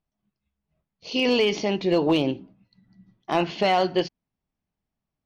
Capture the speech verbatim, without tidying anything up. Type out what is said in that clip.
He listened to the wind, and felt the